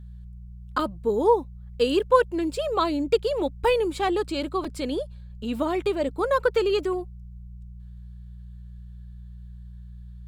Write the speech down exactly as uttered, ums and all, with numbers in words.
అబ్బో! ఎయిర్పోర్ట్ నుంచి మా ఇంటికి ముప్పై నిమిషాల్లో చేరుకోవచ్చని ఇవాల్టి వరకు నాకు తెలియదు.